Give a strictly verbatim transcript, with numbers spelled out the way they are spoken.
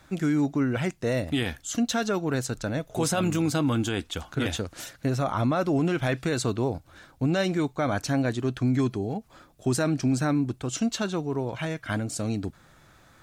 교육을 할 때 예. 순차적으로 했었잖아요. 고삼, 중삼 먼저 했죠. 그렇죠. 예. 그래서 아마도 오늘 발표에서도 온라인 교육과 마찬가지로 등교도 고삼, 중삼부터 순차적으로 할 가능성이 높습니다.